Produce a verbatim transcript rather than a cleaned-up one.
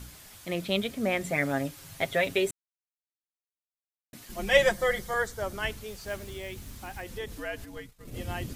in a change in command ceremony at Joint Base. On May the thirty-first of nineteen seventy-eight, I, I did graduate from the United States.